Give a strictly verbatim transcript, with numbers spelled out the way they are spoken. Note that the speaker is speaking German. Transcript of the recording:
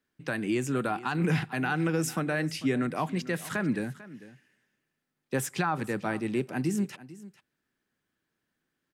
dein Esel oder an, ein anderes von deinen Tieren und auch nicht der Fremde, der Sklave, der bei dir lebt, an diesem Tag